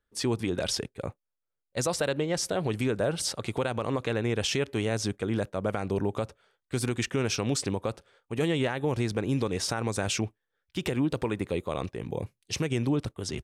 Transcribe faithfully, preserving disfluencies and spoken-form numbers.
Wildersékkel. Ez azt eredményezte, hogy Wilders, aki korábban annak ellenére sértő jelzőkkel illette a bevándorlókat, közülük is különösen a muszlimokat, hogy anyai ágon részben indonéz származású, kikerült a politikai karanténból, és megindult a közép